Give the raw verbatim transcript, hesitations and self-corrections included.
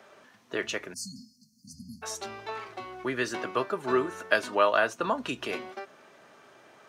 Their chicken is the best. We visit the Book of Ruth as well as the Monkey King.